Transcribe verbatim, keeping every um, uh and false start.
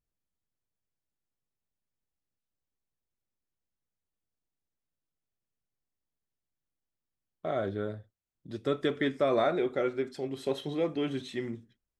Ah, já. De tanto tempo que ele tá lá, né? O cara deve ser um dos sócios fundadores do time, né?